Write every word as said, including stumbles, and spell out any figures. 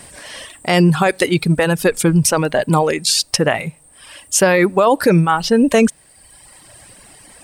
and hope that you can benefit from some of that knowledge today. So welcome, Martin. Thanks.